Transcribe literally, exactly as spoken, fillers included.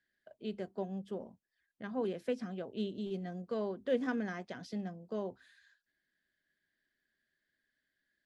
一个工作，然后也非常有意义，能够对他们来讲是能够